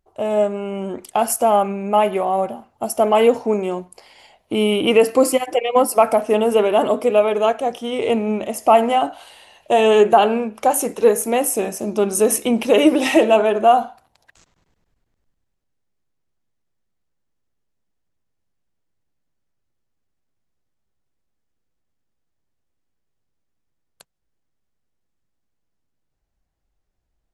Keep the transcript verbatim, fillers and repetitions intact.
em, hasta mayo ahora, hasta mayo, junio. Y, y después ya tenemos vacaciones de verano, que la verdad que aquí en España eh, dan casi tres meses, entonces es increíble, la verdad.